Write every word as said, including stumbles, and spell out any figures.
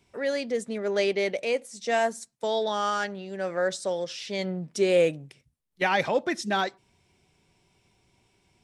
really Disney related. It's just full on Universal shindig. Yeah, I hope it's not